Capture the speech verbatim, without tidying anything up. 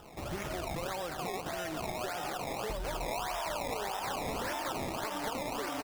People Bell and Faulkner and you guys are